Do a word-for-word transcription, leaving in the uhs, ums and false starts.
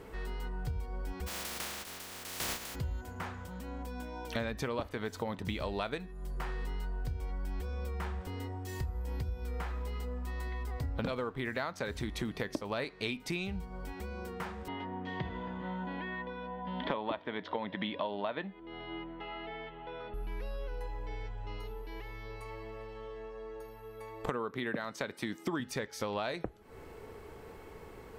And then to the left of it's going to be eleven. Another repeater down, set of two, two ticks delay, eighteen. To the left of it's going to be eleven. Put a repeater down, set of two, three ticks delay.